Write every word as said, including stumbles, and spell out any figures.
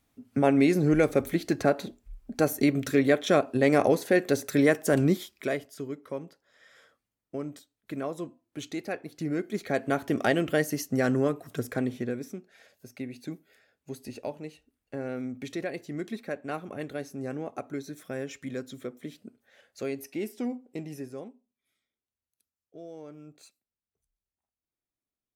man Mesenhöhler verpflichtet hat, dass eben Triljaca länger ausfällt, dass Triljaca nicht gleich zurückkommt. Und genauso besteht halt nicht die Möglichkeit nach dem einunddreißigsten Januar, gut, das kann nicht jeder wissen, das gebe ich zu, wusste ich auch nicht, ähm, besteht halt nicht die Möglichkeit nach dem einunddreißigsten Januar ablösefreie Spieler zu verpflichten. So, jetzt gehst du in die Saison und